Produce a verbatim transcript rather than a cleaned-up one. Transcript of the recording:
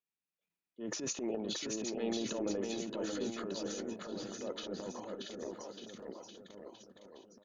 The existing industry is mainly dominated by food processing and production of alcohol.